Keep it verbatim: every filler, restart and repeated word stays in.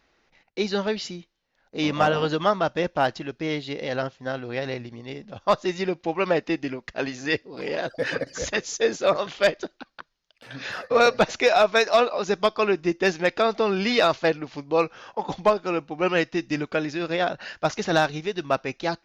Et ils ont réussi. Et malheureusement, Mbappé est parti, le P S G est allé en finale, le Real est éliminé. Donc, on s'est dit, le problème a été délocalisé au Real cette saison, en fait. Ouais, parce que en fait, on ne sait pas qu'on le déteste, mais quand on lit en fait le football, on comprend que le problème a été délocalisé au Real. Parce que c'est l'arrivée de Mbappé qui a